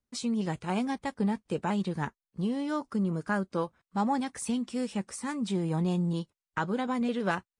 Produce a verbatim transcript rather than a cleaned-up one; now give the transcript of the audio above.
主義が耐え難くなってバイルがニューヨークに向かうと、間もなくせんきゅうひゃくさんじゅうよねんにアブラバネルは